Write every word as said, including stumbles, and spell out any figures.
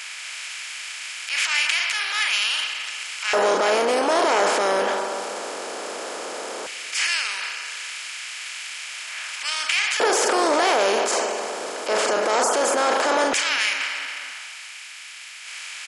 If I get the money, I will buy a new mobile phone. Two. We'll get to the school late if the bus does not come on time.